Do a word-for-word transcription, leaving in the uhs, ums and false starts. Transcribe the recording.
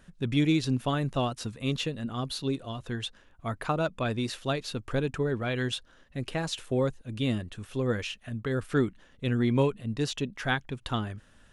The beauties and fine thoughts of ancient and obsolete authors are caught up by these flights of predatory writers and cast forth again to flourish and bear fruit in a remote and distant tract of time.